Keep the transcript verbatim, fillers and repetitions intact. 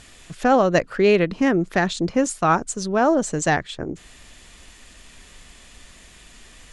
The fellow that created him fashioned his thoughts as well as his actions.